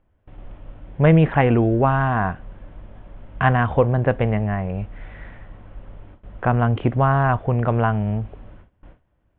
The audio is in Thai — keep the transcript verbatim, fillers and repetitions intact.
ไม่มีใครรู้ว่าอนาคตมันจะเป็นยังไงกำลังคิดว่าคุณกำลัง